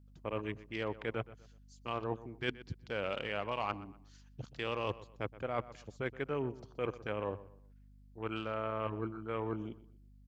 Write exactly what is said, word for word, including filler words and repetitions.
تتفرجي فيها وكده. اسمها روكينج ديد، هي عبارة عن اختيارات، انت بتلعب بشخصية كده وبتختار اختيارات. وال وال وال